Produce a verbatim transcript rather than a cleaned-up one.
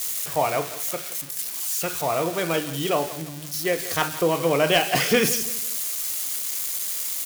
ขอแล้วก็ถ้าขอแล้วก็ไม่มาอย่างนี้หรอกเหี้ยคันตัวไปหมดแล้วเนี่ย